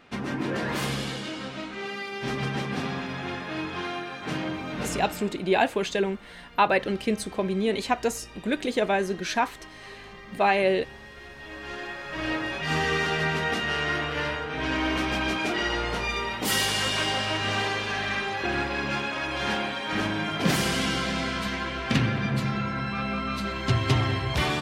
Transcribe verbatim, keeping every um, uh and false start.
Das ist die absolute Idealvorstellung, Arbeit und Kind zu kombinieren. Ich habe das glücklicherweise geschafft, weil